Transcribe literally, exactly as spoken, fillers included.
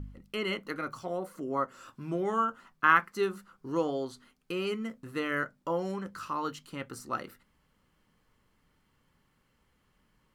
And in it, they're going to call for more active roles in their own college campus life.